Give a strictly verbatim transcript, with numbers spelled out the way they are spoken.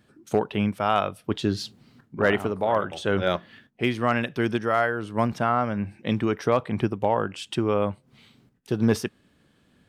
fourteen five, which is ready wow, for the barge. So yeah. he's running it through the dryers one time and into a truck, into the barge to uh to the Mississippi.